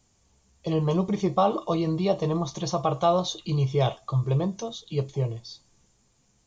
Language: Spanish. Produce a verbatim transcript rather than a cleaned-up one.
En el menú principal hoy en día tenemos tres apartados: Iniciar, Complementos y Opciones.